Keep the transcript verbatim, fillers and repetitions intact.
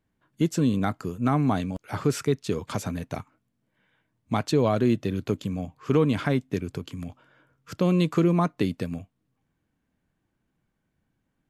いつになく何枚もラフスケッチを重ねた。街を歩いている時も、風呂に入っている時も、布団にくるまっていても、